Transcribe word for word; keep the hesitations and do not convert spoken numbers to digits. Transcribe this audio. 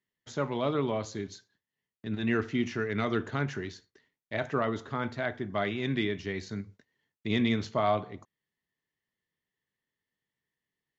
several other lawsuits in the near future in other countries. After I was contacted by India, Jason, the Indians filed a